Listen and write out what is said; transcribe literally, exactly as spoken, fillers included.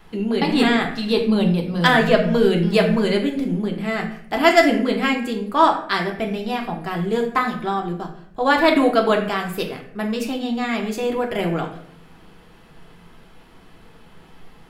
ถึงหมื่นห้าเหยียบหมื่นเหยียบหมื่นอ่าเหยียบหมื่นเหยียบหมื่นแล้วไปถึงหมื่นห้าแต่ถ้าจะถึงหมื่นห้าจริงๆก็อาจจะเป็นในแง่ของการเลือกตั้งอีกรอบหรือเปล่าเพราะว่าถ้าดูกระบวนการเสร็จอ่ะมันไม่ใช่ง่ายๆไม่ใช่รวดเร็วหรอก